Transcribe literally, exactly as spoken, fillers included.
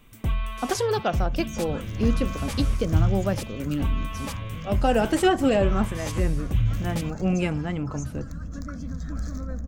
私もだからさ結構 YouTube とか いってんななご 倍速で見るのにいつも。わかる。私はそうやりますね。全部何も音源も何もかもそうやって